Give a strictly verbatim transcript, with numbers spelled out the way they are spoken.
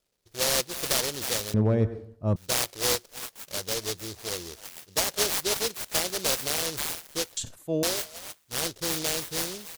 well, just about anything in the way of back work uh, they will do for you. The back work's different. Find them at nine six four, one nine one nine.